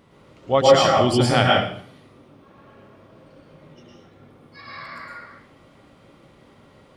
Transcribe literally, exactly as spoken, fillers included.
Watch, Watch out, who's ahead?